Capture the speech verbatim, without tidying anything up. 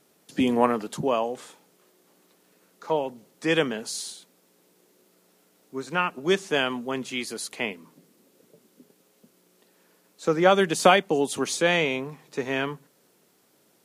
being one of the twelve, called Didymus, was not with them when Jesus came. So the other disciples were saying to him,